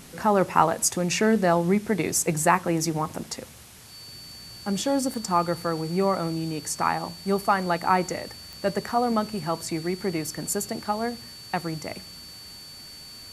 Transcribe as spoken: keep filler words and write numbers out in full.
color palettes to ensure they'll reproduce exactly as you want them to. I'm sure as a photographer with your own unique style, you'll find, like I did, that the Color Monkey helps you reproduce consistent color every day.